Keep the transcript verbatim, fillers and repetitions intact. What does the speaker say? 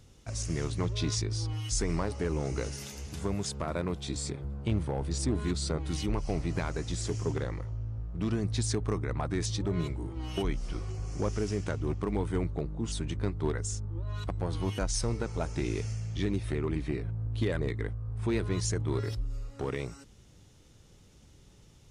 As News Notícias. Sem mais delongas, vamos para a notícia. Envolve Silvio Santos e uma convidada de seu programa. Durante seu programa deste domingo, oito, o apresentador promoveu um concurso de cantoras. Após votação da plateia, Jennifer Oliveira, que é negra, foi a vencedora. Porém,